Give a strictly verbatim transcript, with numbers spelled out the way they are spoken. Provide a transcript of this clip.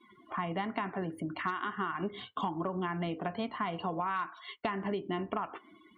ภายด้านการผลิตสินค้าอาหารของโรงงานในประเทศไทยค่ะว่าการผลิตนั้นปลอด